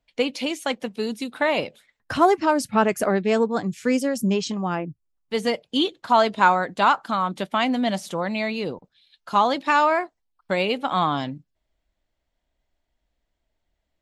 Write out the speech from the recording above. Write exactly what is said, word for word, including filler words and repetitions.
They taste like the foods you crave. Caulipower's products are available in freezers nationwide. Visit eat caulipower dot com to find them in a store near you. Caulipower, crave on.